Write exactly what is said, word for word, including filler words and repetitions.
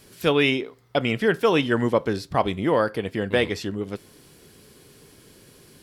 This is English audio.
Philly, I mean, if you're in Philly, your move up is probably New York. And if you're in mm-hmm. Vegas, your move up